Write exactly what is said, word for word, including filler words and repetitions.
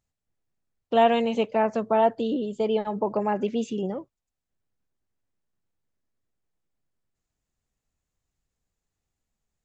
Claro, en ese caso para ti sería un poco más difícil, ¿no?